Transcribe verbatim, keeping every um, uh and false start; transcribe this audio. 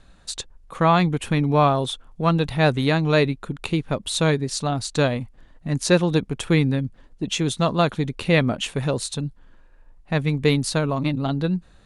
crying between whiles, wondered how the young lady could keep up so this last day, and settled it between them that she was not likely to care much for Helston, having been so long in London.